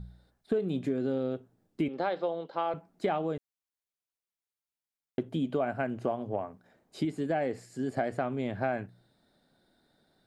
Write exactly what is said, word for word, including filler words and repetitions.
所以你觉得鼎泰丰它价位、地段和装潢，其实在食材上面和